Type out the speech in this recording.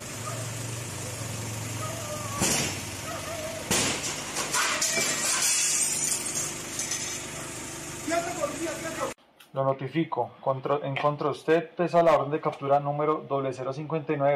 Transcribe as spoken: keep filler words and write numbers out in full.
Lo notifico. Contra, en contra usted pesa la orden de captura número doble cero cincuenta y nueve.